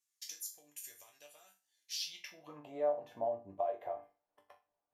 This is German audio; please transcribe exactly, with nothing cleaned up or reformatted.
Stützpunkt für Wanderer, Skitourengeher und Mountainbiker.